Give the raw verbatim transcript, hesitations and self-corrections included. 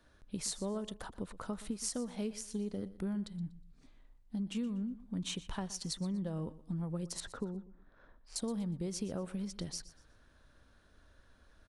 He swallowed a cup of coffee so hastily that it burned him. And June, when she passed his window on her way to school, saw him busy over his desk.